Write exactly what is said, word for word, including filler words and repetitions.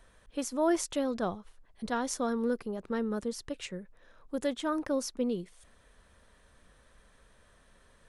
His voice trailed off, and I saw him looking at my mother's picture with the jonquils beneath.